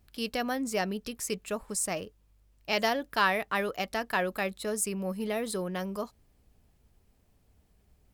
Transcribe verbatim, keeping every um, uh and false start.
কেইটামান জ্যামিতিক চিত্ৰ সূচায় এডাল কাঁড় আৰু এটা কাৰুকাৰ্য যি মহিলাৰ যৌনাংগ।